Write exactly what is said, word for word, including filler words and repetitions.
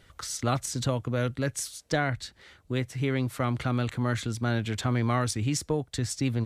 lots to talk about. Let's start with hearing from Clonmel Commercial's manager Tommy Morrissey. He spoke to Stephen